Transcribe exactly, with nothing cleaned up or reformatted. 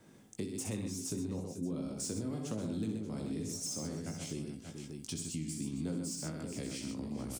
it tends to not work. So now I try and limit my lists. I actually just use the Notes application on my